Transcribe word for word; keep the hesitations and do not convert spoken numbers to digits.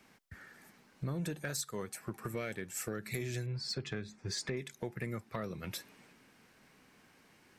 Mounted escorts were provided for occasions such as the State Opening of Parliament.